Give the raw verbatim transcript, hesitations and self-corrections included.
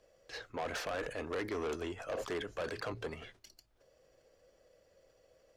modified and regularly updated by the company.